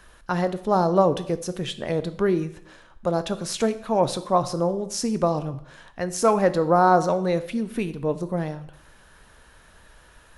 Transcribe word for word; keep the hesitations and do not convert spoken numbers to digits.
I had to fly low to get sufficient air to breathe, but I took a straight course across an old sea bottom, and so had to rise only a few feet above the ground.